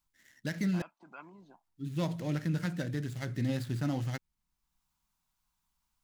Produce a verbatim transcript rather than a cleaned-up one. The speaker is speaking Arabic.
لكن فبتبقى ميزة. بالظبط اه، لكن دخلت اعدادي صاحبت ناس في ثانوي،